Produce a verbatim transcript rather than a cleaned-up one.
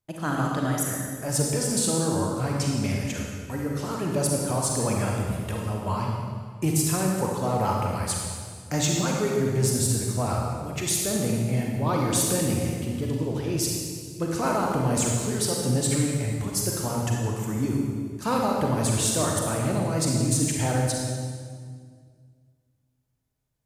iCloud Optimizer. As a business owner or I T manager, are your cloud investment costs going up and you don't know why? It's time for Cloud Optimizer. As you migrate your business to the cloud, what you're spending and why you're spending it can get a little hazy. But Cloud Optimizer clears up the mystery and puts the cloud to work for you. Cloud Optimizer starts by analyzing usage patterns